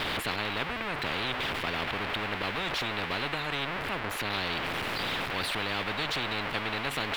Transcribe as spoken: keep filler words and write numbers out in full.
සහාය ලැබෙනුවටයි බලාපොරොත්තු වන බව චීන බලධාරීන් පවසයි. ඕස්ට්‍රේලියාවද චීනයෙන් පැමිණෙන